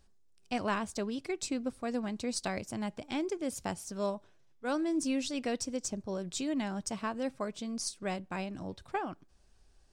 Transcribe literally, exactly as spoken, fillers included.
It lasts a week or two before the winter starts, and at the end of this festival, Romans usually go to the temple of Juno to have their fortunes read by an old crone.